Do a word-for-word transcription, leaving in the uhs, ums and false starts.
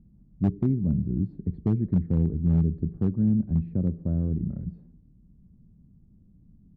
With these lenses, exposure control is limited to program and shutter priority modes.